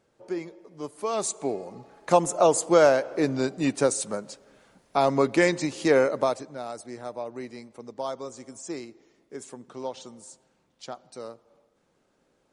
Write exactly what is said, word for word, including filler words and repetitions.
Being the firstborn comes elsewhere in the New Testament, and we're going to hear about it now as we have our reading from the Bible. As you can see, it's from Colossians chapter